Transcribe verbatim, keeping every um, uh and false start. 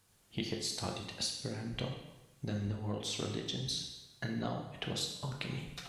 He had studied Esperanto, then the world's religions, and now it was alchemy.